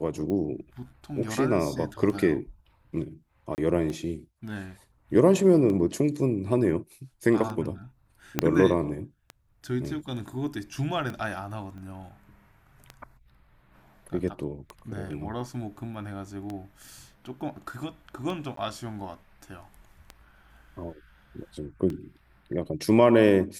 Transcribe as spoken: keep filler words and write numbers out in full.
가지고 보통 혹시나 열한 시에 막 그렇게. 닫아요. 네. 아, 열한 시. 네. 열한 시면은 뭐 충분하네요. 아, 생각보다 그런가요? 근데 널널하네요. 저희 네. 체육관은 그것도 주말엔 아예 안 하거든요. 그러니까 그게 딱 또 네, 그거구나. 월화수목금만 해가지고 조금 그것 그건 좀 아쉬운 것 같아요. 어, 맞아요. 그 약간 주말에